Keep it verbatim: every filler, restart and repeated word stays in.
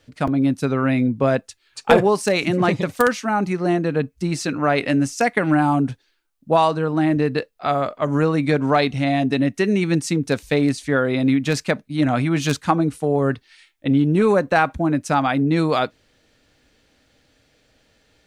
coming into the ring. But I will say in like the first round, he landed a decent right. And the second round, Wilder landed a, a really good right hand, and it didn't even seem to phase Fury. And he just kept, you know, he was just coming forward. And you knew at that point in time, I knew uh,